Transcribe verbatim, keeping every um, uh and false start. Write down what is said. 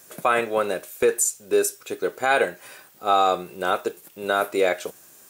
find one that fits this particular pattern. Um, not the not the actual